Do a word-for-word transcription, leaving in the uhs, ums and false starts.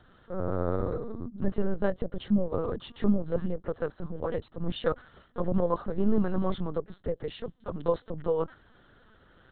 націоналізація, чому, чому взагалі про це все говорять? Тому що в умовах війни ми не можемо допустити, щоб там доступ до